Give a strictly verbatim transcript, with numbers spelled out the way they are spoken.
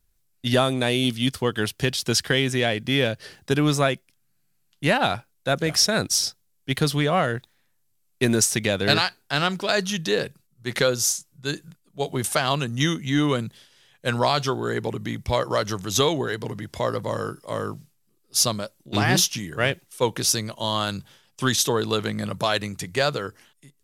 young, naive youth workers pitched this crazy idea that it was like, yeah, that makes yeah. sense because we are in this together. And I and I'm glad you did, because the what we found, and you you and and Roger were able to be part. Roger Verzeau were able to be part of our our summit last mm-hmm. year, right? Focusing on three-story living and abiding together.